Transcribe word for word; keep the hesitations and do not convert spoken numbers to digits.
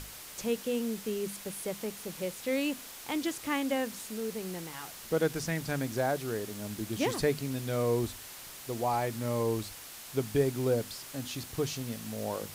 taking the specifics of history and just kind of smoothing them out. But at the same time exaggerating them, because yeah. she's taking the nose, the wide nose, the big lips, and she's pushing it more.